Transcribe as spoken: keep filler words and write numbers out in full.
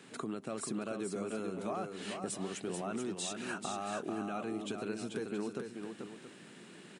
Na talasima Radio Beograda dva, ja sam Uroš Milovanović, a u narednih četrdeset pet minuta